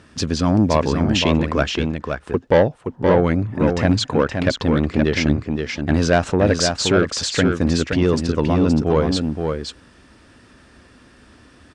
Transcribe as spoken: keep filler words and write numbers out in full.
Of his own bodily machine neglected, neglected. Football, football, rowing, and the tennis court tennis kept him in condition, condition, and his athletics, and his athletics served to strengthen his appeals to the London boys.